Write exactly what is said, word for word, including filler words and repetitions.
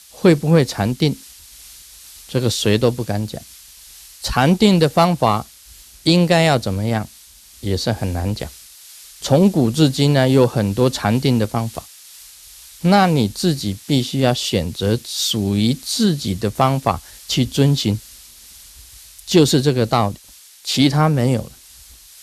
会不会禅定，这个谁都不敢讲。禅定的方法应该要怎么样，也是很难讲。从古至今呢，有很多禅定的方法，那你自己必须要选择属于自己的方法去遵循，就是这个道理，其他没有了。